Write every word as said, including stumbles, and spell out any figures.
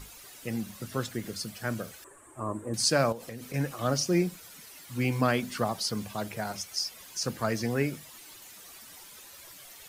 in the first week of September. Um, and so, and, and honestly, we might drop some podcasts, surprisingly,